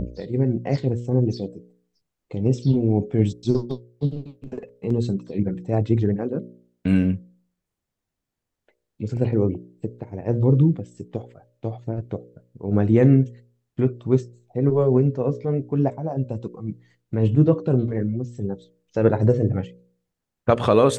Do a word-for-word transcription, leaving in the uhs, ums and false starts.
تقريبا اخر السنه اللي فاتت. كان اسمه بيرزون انوسنت تقريبا، بتاع جيك جيلنهال ده. امم مسلسل حلو قوي، ست حلقات برضو، بس تحفه تحفه تحفه، ومليان بلوت تويست حلوه، وانت اصلا كل حلقه انت هتبقى م- مشدود اكتر من الممثل نفسه بسبب الاحداث اللي ماشيه. طب خلاص،